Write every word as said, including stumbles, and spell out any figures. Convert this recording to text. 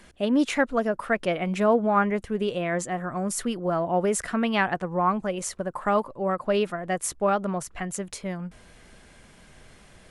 Amy chirped like a cricket, and Jo wandered through the airs at her own sweet will, always coming out at the wrong place with a croak or a quaver that spoiled the most pensive tune.